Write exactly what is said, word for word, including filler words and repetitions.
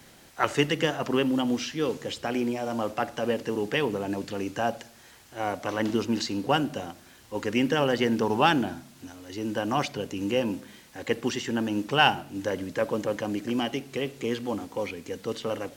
El fet que aprovem una moció que està alineada amb el Pacte Verd Europeu de la neutralitat per l'any dos mil cinquanta o que dintre de l'agenda urbana, de l'agenda nostra, tinguem aquest posicionament clar de lluitar contra el canvi climàtic, crec que és bona cosa i que a tots la